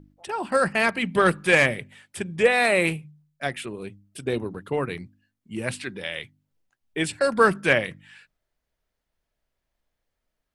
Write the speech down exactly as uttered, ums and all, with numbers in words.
tell her happy birthday. Today, actually, today we're recording. Yesterday is her birthday.